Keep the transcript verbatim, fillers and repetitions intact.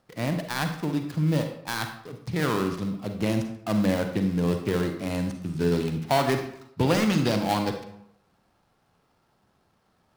and actually commit acts of terrorism against American military and civilian targets, blaming them on the